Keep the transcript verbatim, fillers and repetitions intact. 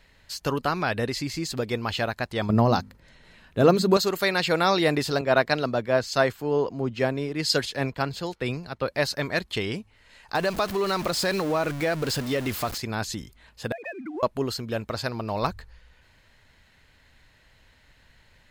terutama dari sisi sebagian masyarakat yang menolak. Dalam sebuah survei nasional yang diselenggarakan lembaga Saiful Mujani Research and Consulting atau S M R C, ada empat puluh enam persen warga bersedia divaksinasi, sedangkan dua puluh sembilan persen menolak.